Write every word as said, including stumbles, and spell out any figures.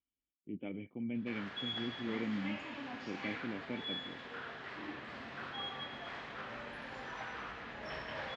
y tal vez convenga que muchos estudios sí logren más acercarse a la oferta, pues.